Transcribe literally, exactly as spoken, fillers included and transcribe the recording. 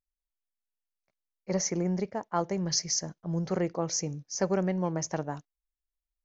Era cilíndrica, alta i massissa, amb un torricó al cim, segurament molt més tardà.